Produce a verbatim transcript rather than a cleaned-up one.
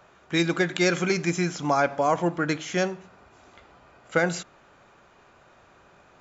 Please look at carefully. This is my powerful prediction. Friends,